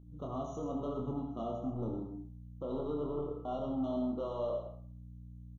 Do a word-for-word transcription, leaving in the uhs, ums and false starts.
कहाँ से मतलब एकदम खास मतलब पहले तो देखो यार मैं उनका